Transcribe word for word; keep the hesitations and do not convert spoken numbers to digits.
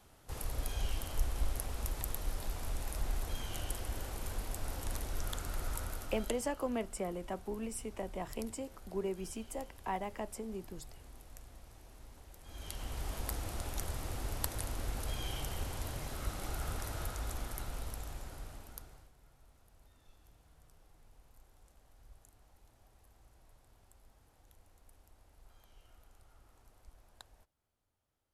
Enpresa komertzial eta publizitate agentziek gure bizitzak arakatzen dituzte.